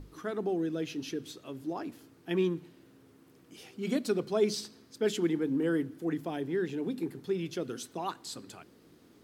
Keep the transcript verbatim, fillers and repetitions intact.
credible relationships of life. I mean, you get to the place, especially when you've been married forty-five years, you know, we can complete each other's thoughts sometimes.